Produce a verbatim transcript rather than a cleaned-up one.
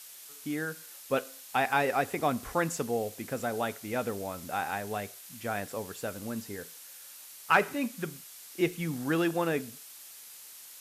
here, but I, I, I think on principle, because I like the other one, I, I like Giants over seven wins here. I think the if you really want to